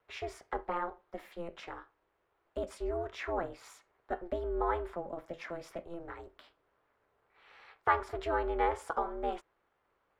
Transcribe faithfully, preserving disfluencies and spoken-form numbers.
anxious about the future. It's your choice, but be mindful of the choice that you make. Thanks for joining us on this